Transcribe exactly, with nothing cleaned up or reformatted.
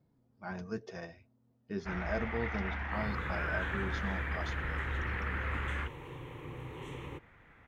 Mailite is an edible that is prized by Aboriginal Australia.